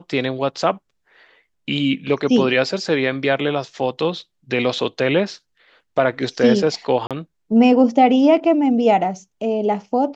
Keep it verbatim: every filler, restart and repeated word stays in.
tienen WhatsApp y lo que Sí, podría hacer sería enviarle las fotos de los hoteles para que ustedes sí. escojan. Me gustaría que me enviaras eh, las fotos